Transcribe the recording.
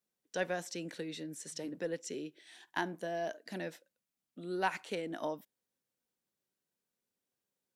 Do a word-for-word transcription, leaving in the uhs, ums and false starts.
diversity, inclusion, sustainability, and the kind of lacking of